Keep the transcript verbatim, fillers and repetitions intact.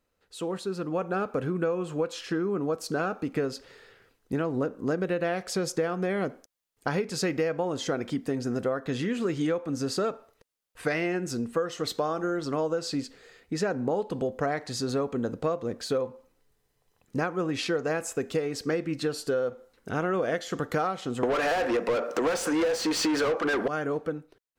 sources and whatnot, but who knows what's true and what's not because, you know, li- limited access down there. I hate to say Dan Mullen's trying to keep things in the dark because usually he opens this up. Fans and first responders and all this, he's he's had multiple practices open to the public, so not really sure that's the case. Maybe just, uh, I don't know, extra precautions or what have you, but the rest of the S E C is open it wide open.